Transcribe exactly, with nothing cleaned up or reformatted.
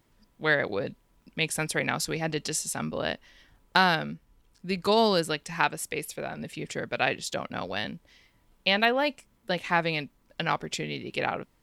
where it would make sense right now. So we had to disassemble it. Um, the goal is like to have a space for that in the future, but I just don't know when. And I like like having an, an opportunity to get out of